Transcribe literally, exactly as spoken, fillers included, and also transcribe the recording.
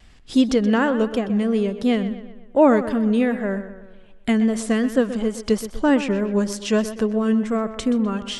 He did not look at Milly again, or come near her, and the sense of his displeasure was just the one drop too much.